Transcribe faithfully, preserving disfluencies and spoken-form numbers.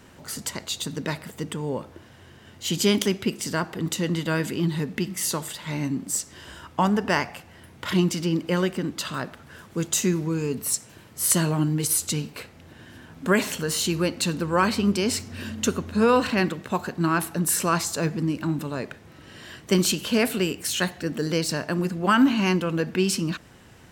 box attached to the back of the door. She gently picked it up and turned it over in her big soft hands. On the back, painted in elegant type, were two words, Salon Mystique. Breathless, she went to the writing desk, took a pearl-handled pocket knife and sliced open the envelope. Then she carefully extracted the letter and with one hand on a beating